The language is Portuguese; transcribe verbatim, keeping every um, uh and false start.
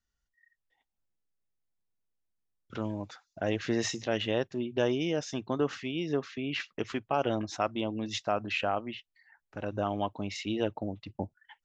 Pronto. Aí eu fiz esse trajeto e daí, assim, quando eu fiz, eu fiz, eu fui parando, sabe, em alguns estados chaves para dar uma conhecida, como tipo